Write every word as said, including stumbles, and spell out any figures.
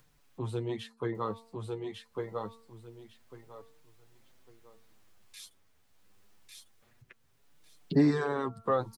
Os amigos que põem gosto, os amigos que põem gosto, os amigos que põem gosto, os amigos que põem gosto. E uh, pronto,